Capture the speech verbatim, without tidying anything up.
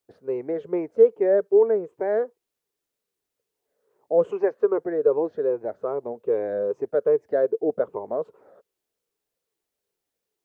Mais je maintiens que pour l'instant, on sous-estime un peu les Devils chez l'adversaire, donc euh, c'est peut-être ce qui aide aux performances.